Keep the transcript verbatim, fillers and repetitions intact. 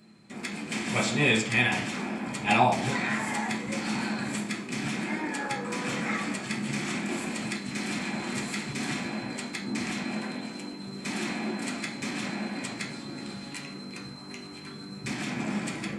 Question is, can I? At all?